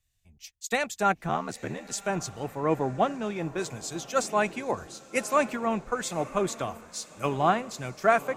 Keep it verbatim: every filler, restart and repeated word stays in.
Stamps dot com has been indispensable for over one million businesses just like yours. It's like your own personal post office. No lines, no traffic,